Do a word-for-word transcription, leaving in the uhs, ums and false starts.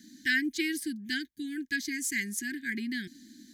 तांचेर सुद्दां कोण तशे सेन्सर हाडिना.